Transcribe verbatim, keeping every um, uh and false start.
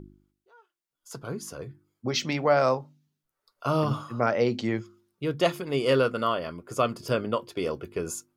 Yeah, I suppose so. Wish me well. Oh, in my ague. You're definitely iller than I am because I'm determined not to be ill because